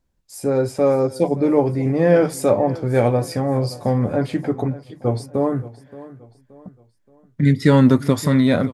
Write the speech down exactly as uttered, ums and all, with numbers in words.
Ça, ça sort de l'ordinaire, ça entre vers la science, comme, un petit peu comme docteur Stone. Même si en docteur Stone, il y a un